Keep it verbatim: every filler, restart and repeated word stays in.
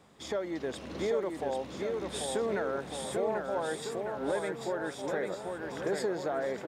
Show you this beautiful, beautiful Sooner, Sooner horse living quarters trailer. This is a